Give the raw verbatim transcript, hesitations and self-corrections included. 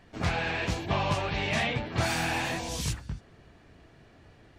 Crash, Morty ain't Crash.